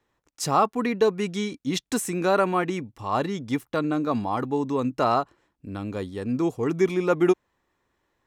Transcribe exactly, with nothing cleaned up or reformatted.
ಚಾಪುಡಿ ಡಬ್ಬಿಗಿ ಇಷ್ಟ್ ಸಿಂಗಾರ ಮಾಡಿ ಭಾರೀ ಗಿಫ್ಟ್ ಅನ್ನಂಗ ಮಾಡ್ಬೌದು ಅಂತ ನಂಗ ಯಂದೂ ಹೊಳದಿರ್ಲಿಲ್ಲ ಬಿಡು.